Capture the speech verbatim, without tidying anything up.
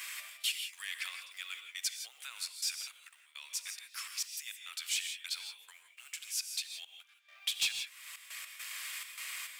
Raycarting eliminates one thousand seven hundred worlds and increases the amount of sheet metal from one hundred seventy-one to